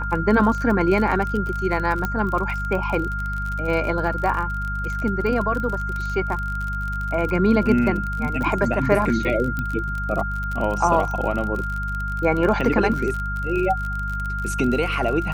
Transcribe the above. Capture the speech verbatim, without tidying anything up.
عندنا مصر مليانة أماكن كتير، أنا مثلا بروح الساحل، آه، الغردقة، اسكندرية برضو بس في الشتاء، آه، جميلة جدا امم يعني بحب بحب بحب أسافرها في اسكندريه الشتاء. قوي في الشتاء الصراحه. اه اه الصراحه وانا برضه يعني رحت خلي بالك كمان في. باسكندريه اسكندريه حلاوتها